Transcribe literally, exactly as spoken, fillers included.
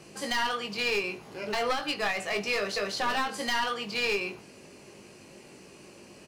To Natalie G. I love you guys. I do. So shout out to Natalie G.